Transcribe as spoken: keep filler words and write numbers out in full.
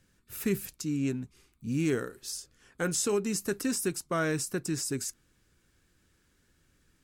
fifteen years. And so these statistics by Statistics